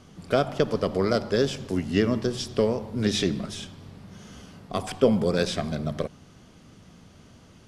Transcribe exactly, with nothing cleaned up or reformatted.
κάποια από τα πολλά τεστ που γίνονται στο νησί μας. Αυτό μπορέσαμε να πράξουμε.